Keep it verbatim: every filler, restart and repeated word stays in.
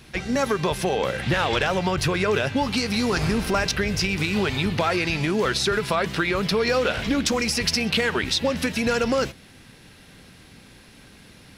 Like never before. Now at Alamo Toyota, we'll give you a new flat-screen T V when you buy any new or certified pre-owned Toyota. New twenty sixteen Camrys, one hundred fifty-nine dollars a month.